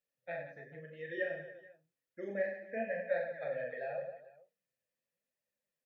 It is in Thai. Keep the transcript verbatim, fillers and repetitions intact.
อ่านหนังสือพิมพ์วันนี้หรือยังรู้ไหมเครื่องนั้นกลายเป็นข่าวใหญ่ไปแล้ว